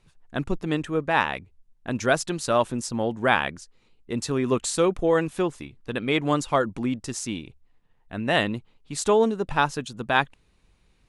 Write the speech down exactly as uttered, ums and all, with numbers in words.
and put them into a bag, and dressed himself in some old rags, until he looked so poor and filthy that it made one's heart bleed to see. And then he stole into the passage at the back